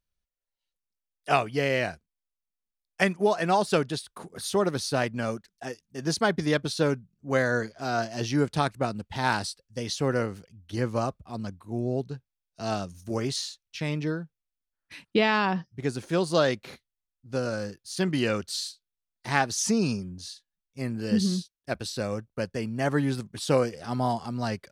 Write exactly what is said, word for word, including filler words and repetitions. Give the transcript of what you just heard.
Oh, yeah, yeah, yeah. And well, and also just qu- sort of a side note, uh, this might be the episode where, uh, as you have talked about in the past, they sort of give up on the Gould uh, voice changer. Yeah. Because it feels like the symbiotes have scenes in this mm-hmm. episode, but they never use the, so I'm all, I'm like,